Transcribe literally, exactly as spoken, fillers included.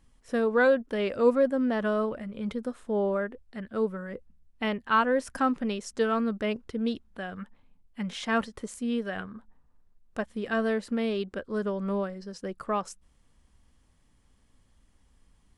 So rode they over the meadow and into the ford and over it, and Otter's company stood on the bank to meet them, and shouted to see them, but the others made but little noise as they crossed.